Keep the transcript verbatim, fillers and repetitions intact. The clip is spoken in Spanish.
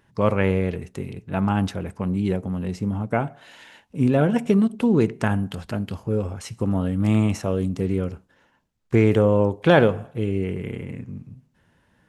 correr, este, la mancha o la escondida, como le decimos acá. Y la verdad es que no tuve tantos, tantos juegos así como de mesa o de interior. Pero claro, eh,